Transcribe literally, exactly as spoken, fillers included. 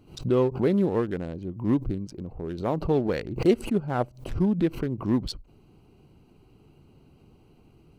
Though, when you organize your groupings in a horizontal way, if you have two different groups